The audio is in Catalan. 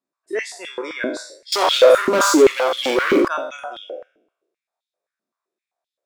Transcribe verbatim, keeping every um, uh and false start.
Tres teories sobre l'afirmació i el guió cardíac.